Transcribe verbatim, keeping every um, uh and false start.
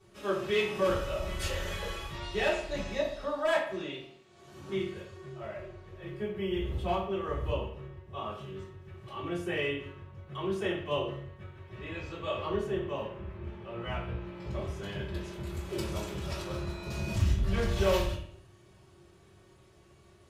For Big Bertha. Guess the gift correctly. Ethan. Alright. It could be chocolate or a boat. Oh jeez. I'm gonna say I'm gonna say boat. Ethan's a boat. I'm gonna say boat. I'll wrap it. I'm saying it. It's something chocolate. You're joking.